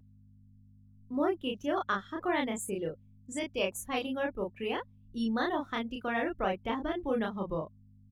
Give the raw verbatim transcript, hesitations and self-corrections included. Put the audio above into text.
মই কেতিয়াও আশা কৰা নাছিলো যে টেক্স ফাইলিঙৰ প্ৰক্ৰিয়া ইমান অশান্তিকৰ আৰু প্ৰত্যাহ্বানপূৰ্ণ হ'ব।